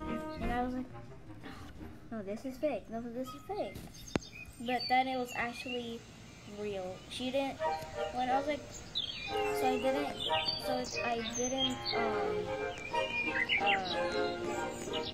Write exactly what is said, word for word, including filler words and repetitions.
And I was like, no, this is fake. No, this is fake. But then it was actually real. She didn't, when I was like, so I didn't, so I didn't, um, uh,